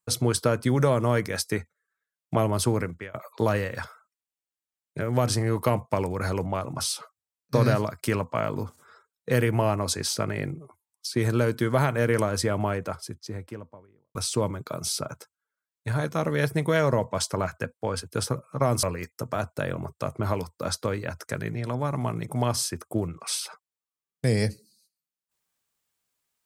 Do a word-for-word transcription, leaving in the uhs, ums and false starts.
muistaa, että judo on oikeasti maailman suurimpia lajeja. Ja varsinkin kamppailu-urheilun maailmassa. Todella mm. kilpailu eri maanosissa, niin siihen löytyy vähän erilaisia maita sitten siihen kilpaviivalle Suomen kanssa. Et ihan ei tarvitse edes niinku Euroopasta lähteä pois. Et jos Ransaliitto päättää ilmoittaa, että me haluttaisiin toi jätkä, niin niillä on varmaan niinku massit kunnossa. Niin.